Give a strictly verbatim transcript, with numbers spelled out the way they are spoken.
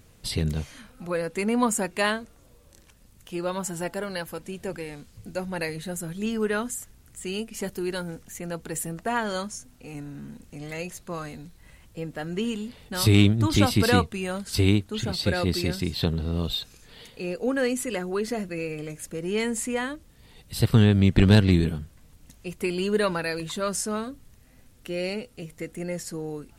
siendo? Bueno, tenemos acá que vamos a sacar una fotito, que dos maravillosos libros, ¿sí? Que ya estuvieron siendo presentados en, en la expo en, en Tandil, ¿no? Sí, tuyos sí, sí, propios. Sí, tuyos sí, propios. Sí, sí, sí, son los dos. Eh, uno dice Las huellas de la experiencia. Ese fue mi primer libro. Este libro maravilloso que este tiene su